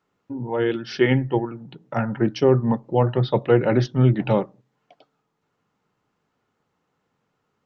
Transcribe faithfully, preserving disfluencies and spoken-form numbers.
while Shane told and Richard McWalter supplied additional guitar.